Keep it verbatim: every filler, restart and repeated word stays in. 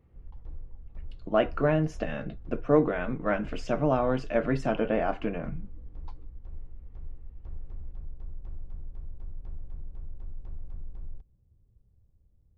Like "Grandstand", the program ran for several hours every Saturday afternoon.